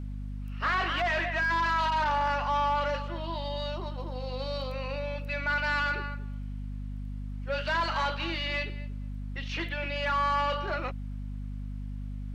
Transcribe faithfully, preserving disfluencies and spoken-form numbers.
هر یرده آرزود منم güzel adil iki dünyada